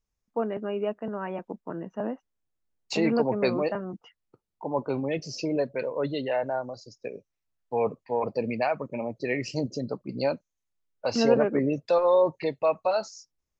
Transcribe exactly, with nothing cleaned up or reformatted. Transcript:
cupones, no hay día que no haya cupones, ¿sabes? Eso es Sí, lo que como que me es muy, gusta mucho. como que es muy accesible, pero oye, ya nada más este, por, por terminar, porque no me quiero ir sin, sin tu opinión. No Así te preocupes. rapidito, ¿qué papas?